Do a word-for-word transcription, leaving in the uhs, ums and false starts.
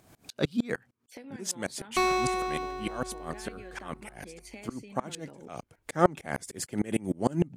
a year. This message comes from N P R sponsor Comcast. Through Project Up, Comcast is committing one